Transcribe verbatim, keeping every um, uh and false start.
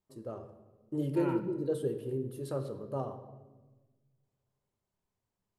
几道，你根据自嗯己的水平，你去上什么道？